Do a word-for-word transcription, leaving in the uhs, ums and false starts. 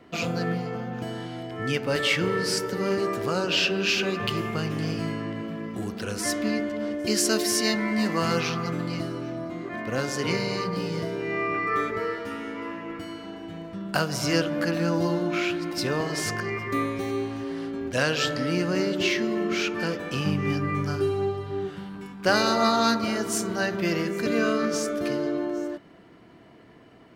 Не почувствует ваши шаги по ней. Утро спит, и совсем не важно мне прозрение. А в зеркале ложь, тезка, дождливая чушь, а именно танец на перекрестке.